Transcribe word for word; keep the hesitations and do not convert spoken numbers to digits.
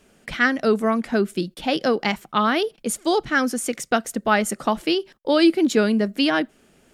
can over on Ko-fi. K O F I. It's four pounds or six bucks to buy us a coffee, or you can join the V I P